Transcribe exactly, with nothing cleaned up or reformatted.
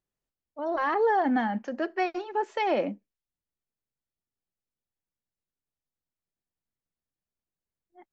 Olá, Lana, tudo bem e você?